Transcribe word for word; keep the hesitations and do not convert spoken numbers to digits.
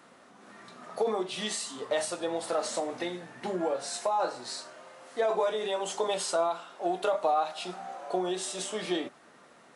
Como eu disse, essa demonstração tem duas fases e agora iremos começar outra parte com esse sujeito.